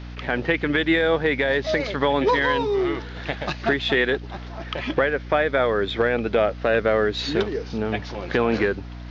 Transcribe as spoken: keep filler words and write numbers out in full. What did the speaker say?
I'm taking video. Hey guys, thanks for volunteering. Appreciate it. Right at five hours, right on the dot, five hours. So, you know, excellent. Feeling good.